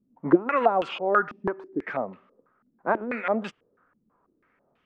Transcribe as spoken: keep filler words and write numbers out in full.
God allows hardships to come. I, I'm just